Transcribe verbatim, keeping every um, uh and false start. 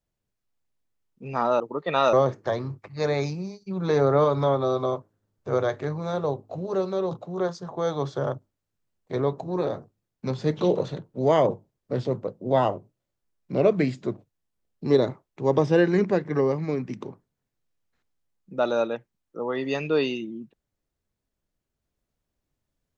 Nada, lo juro que nada. No, está increíble, bro. No, no, no. De verdad que es una locura, una locura ese juego. O sea, qué locura. No sé cómo, o sea, wow. Me sorpre- wow. No lo has visto. Mira, tú vas a pasar el link para que lo veas un momentico. Dale, dale. Lo voy viendo y